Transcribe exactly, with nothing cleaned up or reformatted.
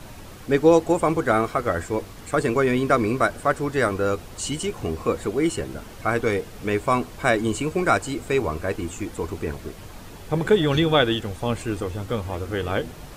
美国国防部长哈格尔说，朝鲜官员应当明白，发出这样的袭击恐吓是危险的。他还对美方派隐形轰炸机飞往该地区作出辩护。他们可以用另外的一种方式走向更好的未来。